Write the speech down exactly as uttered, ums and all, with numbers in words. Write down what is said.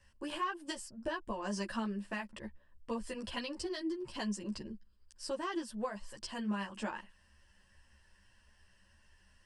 We have this Beppo as a common factor, both in Kennington and in Kensington, so that is worth a ten-mile drive.